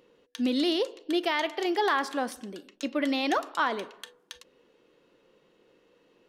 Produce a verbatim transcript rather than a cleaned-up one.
Milli నీ character ఇంకా లాస్ట్లో వస్తుంది. ఇప్పుడు నేను ఆలివ్.